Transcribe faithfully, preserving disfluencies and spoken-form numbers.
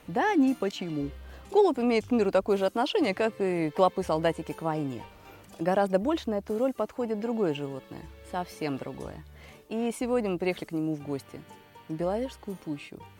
Да ни почему. Голубь имеет к миру такое же отношение, как и клопы-солдатики к войне. Гораздо больше на эту роль подходит другое животное, совсем другое. И сегодня мы приехали к нему в гости, в Беловежскую пущу.